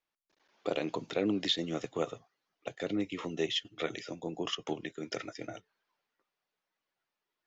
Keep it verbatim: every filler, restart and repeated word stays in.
Para encontrar un diseño adecuado, la Carnegie Foundation realizó un concurso público internacional.